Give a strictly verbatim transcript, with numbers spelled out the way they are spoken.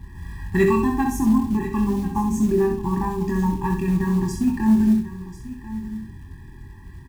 Dari kota tersebut berpenumpang sembilan orang dalam agenda meresmikan